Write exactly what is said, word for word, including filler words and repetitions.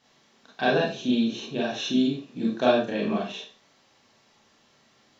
I like Hiyashi Chuka very much